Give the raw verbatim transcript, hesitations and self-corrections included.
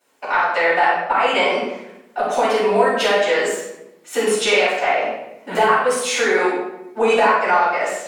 out there that Biden appointed more judges since J F K. That was true way back in August.